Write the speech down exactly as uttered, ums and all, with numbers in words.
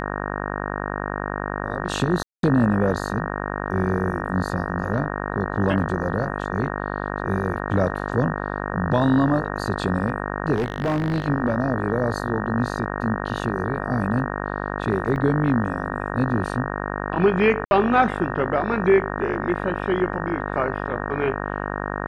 Abi şey seçeneğini versin e, insanlara ve kullanıcılara şey e, platform banlama seçeneği, direkt banlayayım ben abi, rahatsız olduğumu hissettiğim kişileri aynen şeyde gömeyim yani. Ne diyorsun? Ama direkt anlarsın tabii, ama direkt e, mesela şey yapabilir karşı taraf. Hani